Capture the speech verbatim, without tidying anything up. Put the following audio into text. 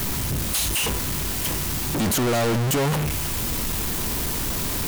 ìtura ọjọ́